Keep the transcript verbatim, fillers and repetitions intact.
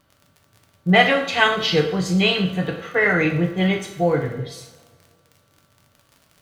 Meadow Township was named for the prairie within its borders.